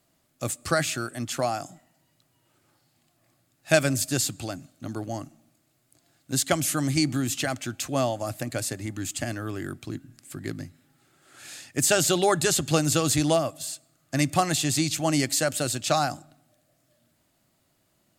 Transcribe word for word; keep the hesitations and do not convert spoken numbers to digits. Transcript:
of pressure and trial. Heaven's discipline, number one. This comes from Hebrews chapter twelve. I think I said Hebrews ten earlier. Please forgive me. It says, the Lord disciplines those he loves, and he punishes each one he accepts as a child.